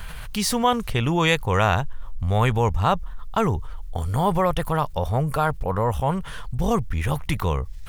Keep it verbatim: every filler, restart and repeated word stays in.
কিছুমান খেলুৱৈয়ে কৰা মই-বৰ ভাব আৰু অনবৰতে কৰা অহংকাৰ প্ৰদৰ্শন বৰ বিৰক্তিকৰ